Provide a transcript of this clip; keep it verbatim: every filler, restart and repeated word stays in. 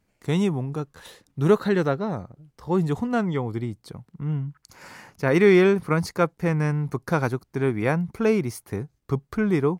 괜히 뭔가 노력하려다가 더 이제 혼나는 경우들이 있죠. 음. 자, 일요일 브런치 카페는 북카 가족들을 위한 플레이리스트 부플리로